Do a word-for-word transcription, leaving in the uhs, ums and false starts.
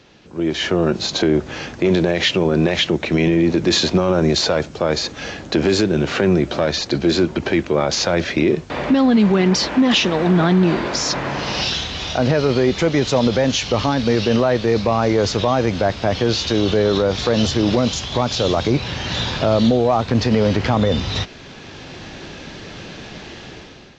Reassurance to the international and national community that this is not only a safe place to visit and a friendly place to visit, but people are safe here. Melanie Wendt, National nine News. And Heather, the tributes on the bench behind me have been laid there by uh, surviving backpackers to their uh, friends who weren't quite so lucky. Uh, more are continuing to come in.